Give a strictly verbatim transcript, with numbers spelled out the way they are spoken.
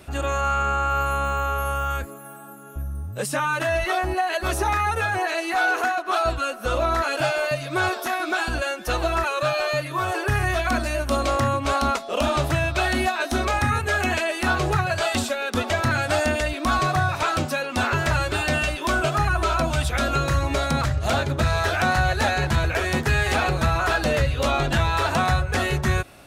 أشعري الأشعري يا هبوب الذواري ما تمل انتظاري والليالي ظلامة روفي بيا زماني يا أول الشاب جاني ما رحمت المعاني والغلا وش علومه أقبل علينا العيد يا الغالي وأنا همي